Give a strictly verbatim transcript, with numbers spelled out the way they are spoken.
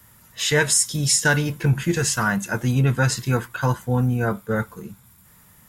Chevsky studied computer science at the University of California, Berkeley.